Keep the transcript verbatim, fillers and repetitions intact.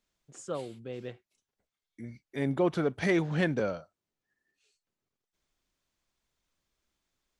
So, baby. And go to the pay window.